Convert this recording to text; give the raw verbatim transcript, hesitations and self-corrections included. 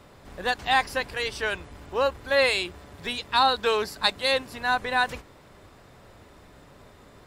that Execration will play the Aldos. Again, sinabi natin